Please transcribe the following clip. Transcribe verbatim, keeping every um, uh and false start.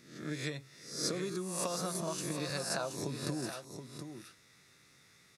So wie du Fasnacht machst, finde ich jetzt auch Kultur.